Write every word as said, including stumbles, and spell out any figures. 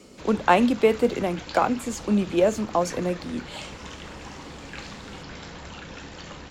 und eingebettet in ein ganzes Universum aus Energie.